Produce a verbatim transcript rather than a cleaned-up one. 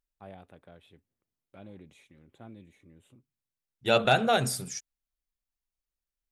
hayata karşı. Ben öyle düşünüyorum. Sen ne düşünüyorsun? Ya ben de aynısını düşünüyorum.